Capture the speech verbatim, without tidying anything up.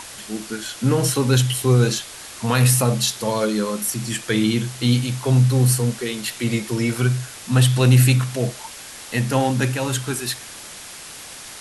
Putas, não sou das pessoas que mais sabe de história ou de sítios para ir e, e como tu sou um bocadinho de espírito livre, mas planifico pouco. Então, daquelas coisas